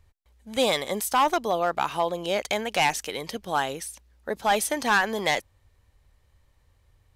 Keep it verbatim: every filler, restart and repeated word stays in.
Then install the blower by holding it and the gasket into place. Replace and tighten the nuts